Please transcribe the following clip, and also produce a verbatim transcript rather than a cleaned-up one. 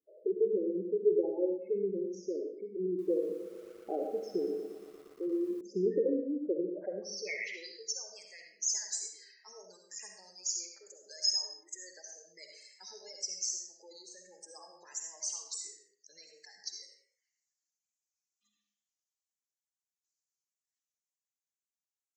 就是可能就是聊去那种写，就是那个呃之前嗯什么是 A P 可能很显然有一个教练在你下去，然后呢看到那些各种的小鱼之类的很美，然后我也坚持不过一分钟，我知道我马上要上去的那种感觉。